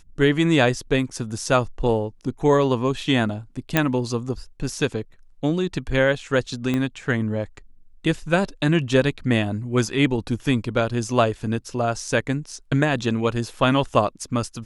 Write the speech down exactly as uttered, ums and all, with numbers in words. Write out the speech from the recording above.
Braving the ice banks of the South Pole, the coral of Oceania, the cannibals of the Pacific, only to perish wretchedly in a train wreck. If that energetic man was able to think about his life in its last seconds, imagine what his final thoughts must have